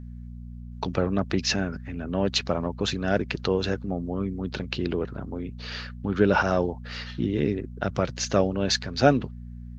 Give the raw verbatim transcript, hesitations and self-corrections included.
comprar una pizza en la noche para no cocinar y que todo sea como muy, muy tranquilo, ¿verdad? Muy, muy relajado y eh, aparte está uno descansando.